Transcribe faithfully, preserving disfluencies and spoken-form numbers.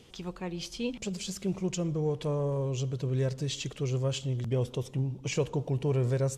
wokaliści. Przede wszystkim kluczem było to, żeby to byli artyści, którzy właśnie w Białostockim Ośrodku Kultury wyrastali.